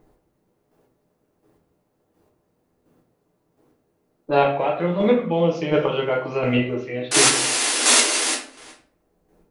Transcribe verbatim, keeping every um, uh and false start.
Ah, quatro é um número bom, assim, né, pra jogar com os amigos, assim, acho que